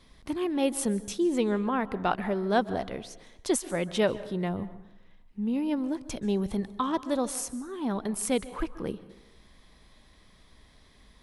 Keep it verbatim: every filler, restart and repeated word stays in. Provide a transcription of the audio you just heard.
Then I made some teasing remark about her love letters, just for a joke, you know. Miriam looked at me with an odd little smile and said quickly,